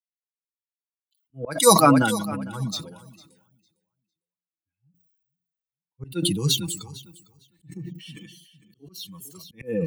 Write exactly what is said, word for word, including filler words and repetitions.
もうわけわかんないまま毎日が終わる。こういう時どうしますかどうしますかね。